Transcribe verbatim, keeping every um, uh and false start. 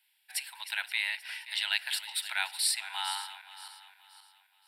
psychoterapie a že lékařskou zprávu si má